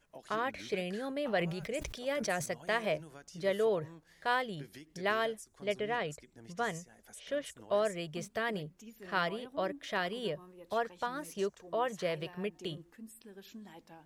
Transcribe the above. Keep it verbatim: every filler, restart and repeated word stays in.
आठ श्रेणियों में वर्गीकृत किया जा सकता है: जलोढ़, काली, लाल, लेटराइट, वन, शुष्क और रेगिस्तानी, खारी और क्षारीय और पाँस युक्त और जैविक मिट्टी।